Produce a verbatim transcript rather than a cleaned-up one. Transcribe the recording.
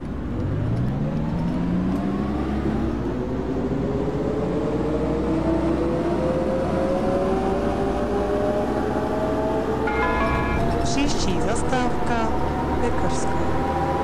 Příští zastávka Pekařská.